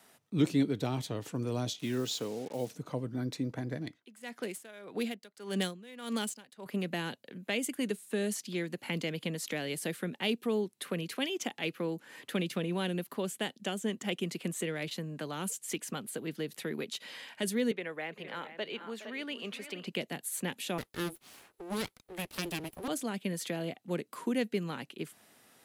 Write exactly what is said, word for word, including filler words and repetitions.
looking at the data from the last year or so of the COVID nineteen pandemic. Exactly. So we had Doctor Lynelle Moon on last night talking about basically the first year of the pandemic in Australia. So from April twenty twenty to April twenty twenty-one. And of course, that doesn't take into consideration the last six months that we've lived through, which has really been a ramping up. But it was really interesting to get that snapshot of what the pandemic was like in Australia, what it could have been like if